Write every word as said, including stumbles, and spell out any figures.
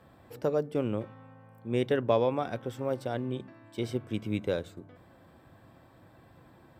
থাকার জন্য মেয়েটার বাবা মা একটা সময় চাননি যে সে পৃথিবীতে আসুক।